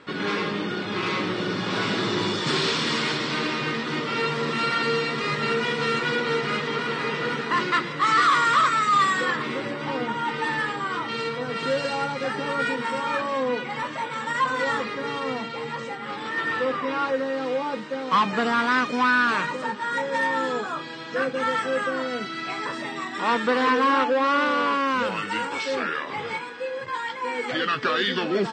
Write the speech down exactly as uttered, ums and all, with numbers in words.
¡Abra el agua! ¡Abra el agua! ¡Maldita sea! ¿Quién ha caído?